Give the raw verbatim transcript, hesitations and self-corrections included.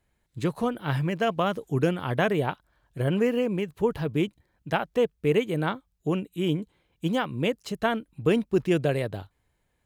ᱡᱚᱠᱷᱚᱱ ᱟᱦᱚᱢᱮᱫᱟᱵᱟᱫ ᱩᱰᱟᱹᱱ ᱟᱰᱟ ᱨᱮᱭᱟᱜ ᱨᱟᱱᱳᱭᱮ ᱨᱮ ᱢᱤᱫ ᱯᱷᱩᱴ ᱦᱟᱹᱵᱤᱡ ᱫᱟᱜ ᱛᱮ ᱯᱮᱨᱮᱡ ᱮᱱᱟ ᱩᱱ ᱤᱧ ᱤᱧᱟᱹᱜ ᱢᱮᱫ ᱪᱮᱛᱟᱱ ᱵᱟᱹᱧ ᱯᱟᱹᱛᱭᱟᱹᱣ ᱫᱟᱲᱮᱭᱟᱫᱟ ᱾